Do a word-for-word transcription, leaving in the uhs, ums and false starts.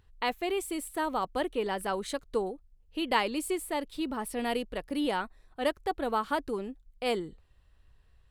ॲफेरेसिसचा वापर केला जाऊ शकतो, ही डायलिसिससारखी भासणारी प्रक्रिया रक्तप्रवाहातून एल.